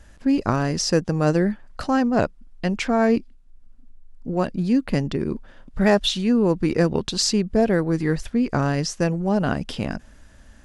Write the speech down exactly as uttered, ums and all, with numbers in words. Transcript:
Three Eyes, said the mother, climb up and try what you can do. Perhaps you will be able to see better with your three eyes than One Eye can.